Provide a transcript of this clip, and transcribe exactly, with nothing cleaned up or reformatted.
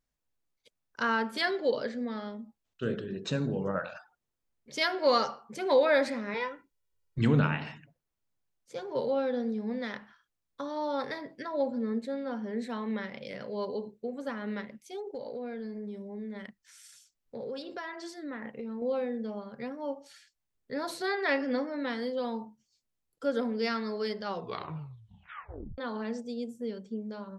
啊，坚果是吗？对对对，坚果味儿的坚果坚果味儿的啥呀？牛奶。坚果味儿的牛奶。哦，那那我可能真的很少买耶，我我我不咋买坚果味儿的牛奶，我我一般就是买原味儿的，然后然后酸奶可能会买那种各种各样的味道吧，那我还是第一次有听到。